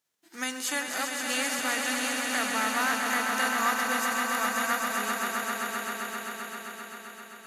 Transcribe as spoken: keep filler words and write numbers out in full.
Mention a place by the name Tabawa at the northwestern corner of Arabic.